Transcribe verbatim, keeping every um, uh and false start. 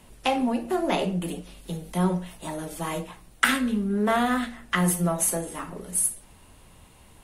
é muito alegre, então ela vai animar as nossas aulas.